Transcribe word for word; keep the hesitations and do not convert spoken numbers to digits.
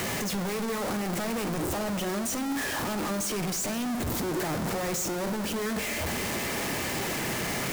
This Radio Uninvited with Bob Johnson. I'm Asya Hussein. We've got Bryce Noble here.